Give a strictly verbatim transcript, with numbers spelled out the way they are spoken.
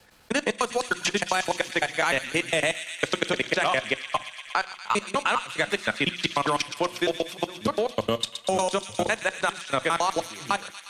I don't think I